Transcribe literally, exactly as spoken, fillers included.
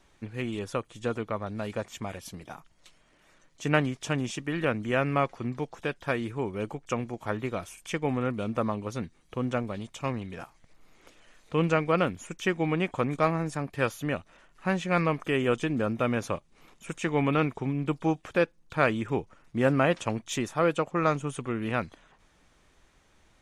회의에서 기자들과 만나 이같이 말했습니다. 지난 이천이십일 년 미얀마 군부 쿠데타 이후 외국 정부 관리가 수치고문을 면담한 것은 돈 장관이 처음입니다. 돈 장관은 수치고문이 건강한 상태였으며 한 시간 넘게 이어진 면담에서 수치고문은 군부 쿠데타 이후 미얀마의 정치, 사회적 혼란 수습을 위한